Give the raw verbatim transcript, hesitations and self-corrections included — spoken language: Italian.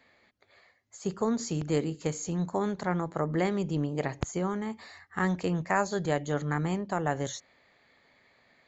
Si consideri che si incontrano problemi di migrazione anche in caso di aggiornamento alla versione